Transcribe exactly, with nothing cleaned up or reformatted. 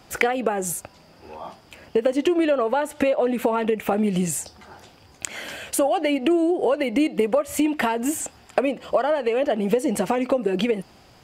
subscribers. The thirty-two million of us pay only four hundred families. So what they do, what they did, they bought SIM cards. I mean, or rather they went and invested in Safaricom, they were given